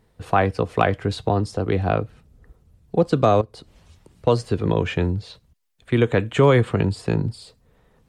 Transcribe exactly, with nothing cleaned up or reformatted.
the fight or flight response that we have. What about positive emotions? If you look at joy, for instance,